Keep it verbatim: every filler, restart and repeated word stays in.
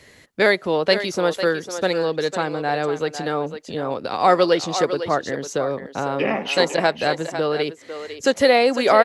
Very cool. Thank Very you so cool. much Thank for so much spending for a little bit of time on that. I always like to know, like to you know, know our relationship, our relationship with partners. With partners so um, yeah, it's sure. nice to have that, nice visibility. Have that visibility. So today so we today are